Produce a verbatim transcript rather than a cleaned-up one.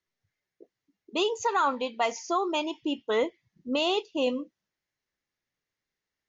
Being surrounded by so many people made him